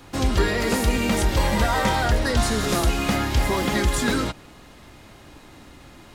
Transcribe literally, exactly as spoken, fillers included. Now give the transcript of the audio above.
Nothing too hard for you to